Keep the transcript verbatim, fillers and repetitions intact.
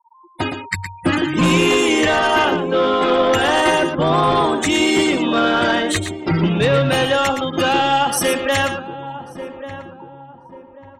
Ira não é bom demais. O meu melhor lugar sempre é